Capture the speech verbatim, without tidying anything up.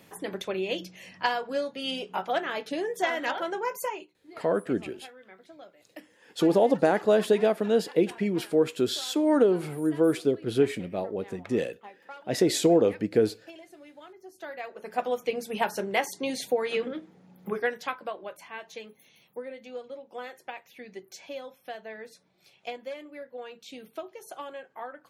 Number twenty-eight uh, will be up on iTunes and uh-huh. up on the website. Cartridges. I remember to load it. So with all the backlash they got from this, H P was forced to sort of reverse their position about what they did. I say sort of because... Hey, listen, we wanted to start out with a couple of things. We have some Nest news for you. Mm-hmm. We're going to talk about what's hatching. We're going to do a little glance back through the tail feathers. And then we're going to focus on an article